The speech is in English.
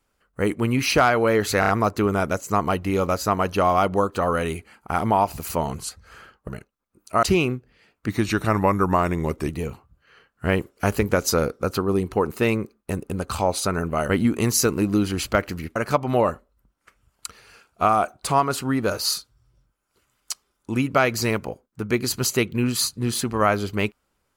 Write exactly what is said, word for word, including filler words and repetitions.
right? When you shy away or say, I'm not doing that, that's not my deal, that's not my job, I worked already, I'm off the phones. Right? Our team, because you're kind of undermining what they do, right? I think that's a that's a really important thing in, in the call center environment, right? You instantly lose respect of you. Right, a couple more. Uh, Thomas Rebus, lead by example. The biggest mistake new, new supervisors make